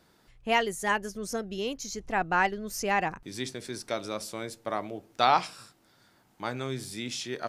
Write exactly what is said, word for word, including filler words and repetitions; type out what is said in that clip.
realizadas nos ambientes de trabalho no Ceará. Existem fiscalizações para multar, mas não existe a